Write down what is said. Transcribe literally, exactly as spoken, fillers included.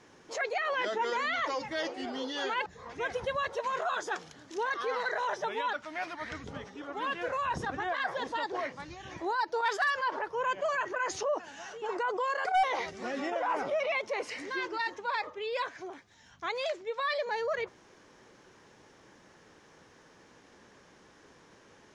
Что делает, я говорю, не толкайте меня! Смотрите, вот его рожа! Вот его рожа! Да вот! Документы покажу свои, какие вот рожа! Показывай, падла! Вот, уважаемая прокуратура, прошу! Города! Разберитесь! Наглая тварь приехала! Они избивали моего ребенка!